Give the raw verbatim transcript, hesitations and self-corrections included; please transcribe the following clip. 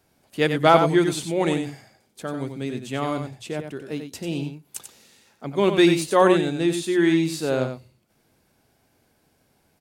If you have your Bible here this morning, turn with me to John chapter eighteen. I'm going to be starting a new series uh,